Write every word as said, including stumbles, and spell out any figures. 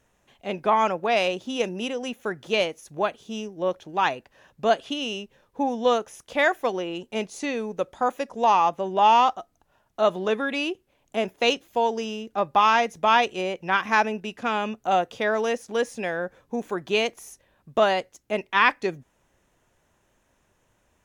and gone away, he immediately forgets what he looked like. But he who looks carefully into the perfect law, the law of liberty, and faithfully abides by it, not having become a careless listener who forgets, but an active